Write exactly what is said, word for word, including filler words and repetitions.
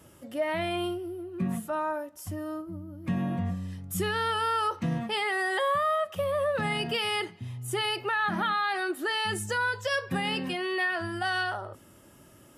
Game far too, too in love, can't make it. Take my heart and please don't you break it now, love.